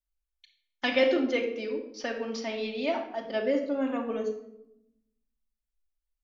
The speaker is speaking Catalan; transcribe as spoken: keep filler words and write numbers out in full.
Aquest objectiu s'aconseguiria a través d'una regulació.